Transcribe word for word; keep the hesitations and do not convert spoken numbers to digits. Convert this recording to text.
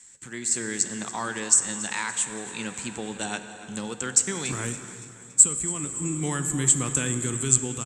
producers and the artists and the actual, you know, people that know what they're doing. Right. So if you want more information about that, you can go to visible dot